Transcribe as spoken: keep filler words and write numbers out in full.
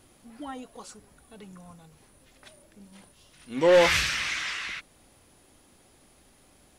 Why was at the yawn? No.